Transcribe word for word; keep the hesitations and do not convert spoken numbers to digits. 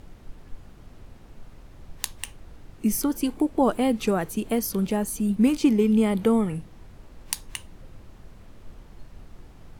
Ìsọtí púpọ̀ ẹ̀jọ àti ẹ̀sán já sí méjìléníàádọ́rin.